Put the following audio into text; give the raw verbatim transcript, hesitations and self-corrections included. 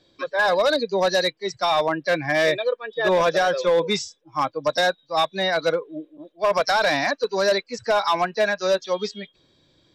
बताया हुआ ना कि दो हज़ार इक्कीस का आवंटन है दो हज़ार चौबीस। हाँ तो बताया, तो आपने अगर वह बता रहे हैं तो दो हज़ार इक्कीस का आवंटन है, दो हज़ार चौबीस में